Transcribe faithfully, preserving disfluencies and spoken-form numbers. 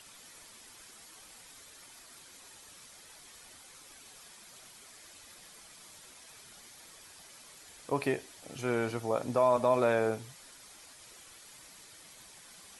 Ok, je, je vois. Dans, dans le...